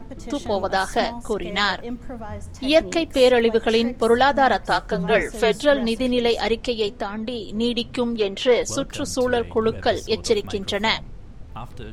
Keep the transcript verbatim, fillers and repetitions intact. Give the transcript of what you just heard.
போவதாக கூறினார். இயற்கை பேரழிவுகளின் பொருளாதார தாக்கங்கள் பெடரல் நிதிநிலை அறிக்கையை தாண்டி நீடிக்கும் என்று சுற்றுச்சூழல் குழுக்கள் எச்சரிக்கின்றன.